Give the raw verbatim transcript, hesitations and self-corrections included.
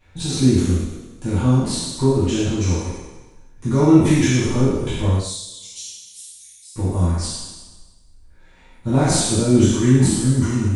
Let us leave them, their hearts full of gentle joy, the golden future of hope and promise for eyes. Alas, for those green spring dreams,